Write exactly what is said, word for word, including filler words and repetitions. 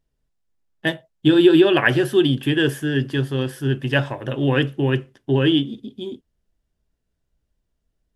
哎，有有有哪些书你觉得是就说是比较好的？我我我一一